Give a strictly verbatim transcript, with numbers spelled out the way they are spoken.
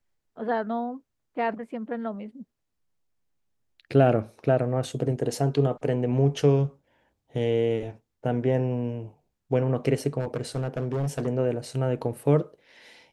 O sea, no quedarse siempre en lo mismo. Claro, claro, ¿no? Es súper interesante, uno aprende mucho. eh, también, bueno, uno crece como persona también saliendo de la zona de confort.